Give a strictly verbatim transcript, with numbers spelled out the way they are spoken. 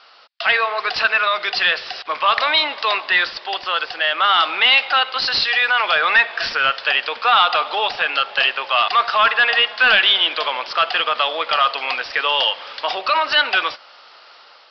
はい、どうも、グッチャンネルのグッチです。まあ、バドミントンっていうスポーツはですね、まあ、メーカーとして主流なのがヨネックスだったりとか、あとはゴーセンだったりとか、まあ、変わり種で言ったらリーニンとかも使ってる方多いかなと思うんですけど、まあ、他のジャンルの